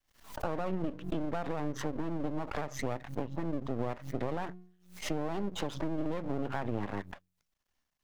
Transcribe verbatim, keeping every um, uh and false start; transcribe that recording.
Orainik indarrean zeuden demokraziak defenditu behar zirela, zioen txostengile bulgariarrak.